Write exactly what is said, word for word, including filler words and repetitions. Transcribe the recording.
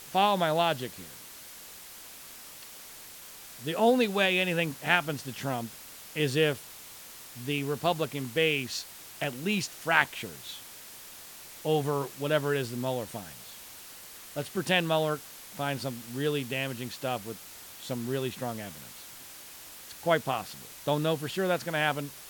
Follow my logic here. The only way anything happens to Trump is if the Republican base at least fractures over whatever it is that Mueller finds. Let's pretend Mueller finds some really damaging stuff with some really strong evidence. It's quite possible. Don't know for sure that's going to happen.